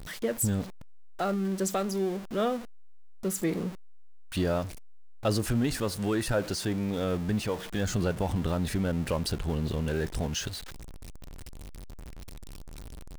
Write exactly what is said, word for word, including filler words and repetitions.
jetzt. Ja. Ähm, das waren so, ne? Deswegen. Ja. Also für mich, was, wo ich halt, deswegen äh, bin ich auch, ich bin ja schon seit Wochen dran, ich will mir ein Drumset holen, so ein elektronisches.